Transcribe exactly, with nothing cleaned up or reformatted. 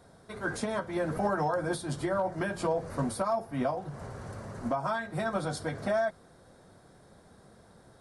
Champion four-door. This is Gerald Mitchell from Southfield. Behind him is a spectacular